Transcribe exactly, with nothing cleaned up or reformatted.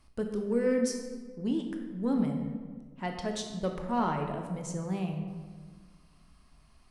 But the words "weak woman" had touched the pride of Miss Elaine.